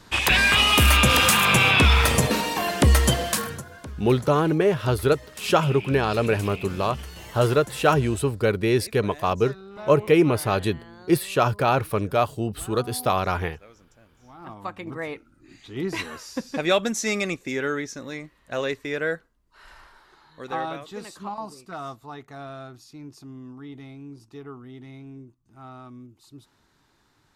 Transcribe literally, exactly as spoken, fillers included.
मुल्तान में हज़रत शाह रुकन आलम रहमतुल्लाह, हज़रत शाह यूसुफ़ गर्देज़ के मक़ाबिर और कई मसाजिद इस शाहकार फ़न का खूबसूरत इस्तारा हैं। Have y'all been seeing any theater recently? L A theater? Or thereabouts? Uh, just small stuff, like uh, I've seen some readings, did a reading, um, some